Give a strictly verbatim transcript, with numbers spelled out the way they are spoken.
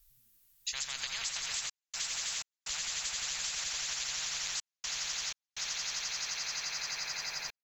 Si els materials també són